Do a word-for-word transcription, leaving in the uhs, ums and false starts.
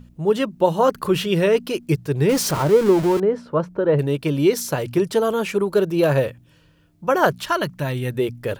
मुझे बहुत खुशी है कि इतने सारे लोगों ने स्वस्थ रहने के लिए साइकिल चलाना शुरू कर दिया है। बड़ा अच्छा लगता है यह देख कर।